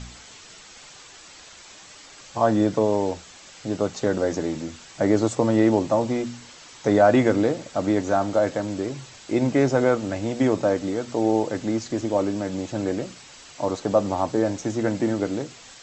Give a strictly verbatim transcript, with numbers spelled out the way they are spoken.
हाँ ये तो ये तो अच्छी एडवाइस रहेगी। आई गेस उसको मैं यही बोलता हूँ कि तैयारी कर ले, अभी एग्ज़ाम का अटेम्प्ट दे। इन केस अगर नहीं भी होता है क्लियर तो वो एटलीस्ट किसी कॉलेज में एडमिशन ले ले और उसके बाद वहाँ पे एनसीसी कंटिन्यू कर ले।